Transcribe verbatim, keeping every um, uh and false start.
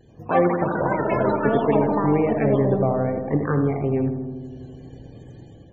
Maria Earl in the Borough and Anya Ingham.